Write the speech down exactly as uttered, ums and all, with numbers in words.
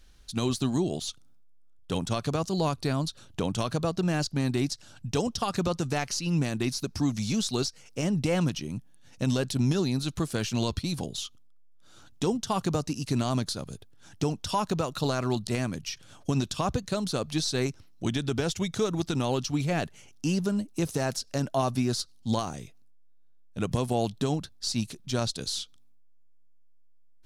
knows the rules. Don't talk about the lockdowns. Don't talk about the mask mandates. Don't talk about the vaccine mandates that proved useless and damaging and led to millions of professional upheavals. Don't talk about the economics of it. Don't talk about collateral damage. When the topic comes up, just say, we did the best we could with the knowledge we had, even if that's an obvious lie. And above all, don't seek justice.